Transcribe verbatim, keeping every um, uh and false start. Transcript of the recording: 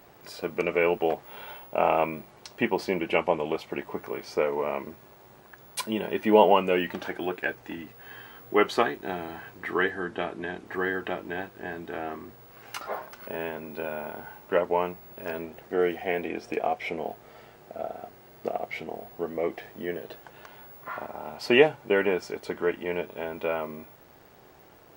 have been available, um, people seem to jump on the list pretty quickly. So, um, you know, if you want one, though, you can take a look at the website, uh, Dreher dot net, Dreher dot net, and um, and uh, grab one. And very handy is the optional, uh, the optional remote unit. Uh, so yeah, there it is. It's a great unit, and um,